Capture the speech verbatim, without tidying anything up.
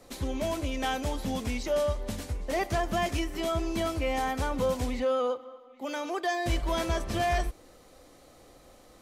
Sumuni na nusu bisho, leta vagi sio mnyonge ana mbovu jo. Kuna muda nilikuwa na stress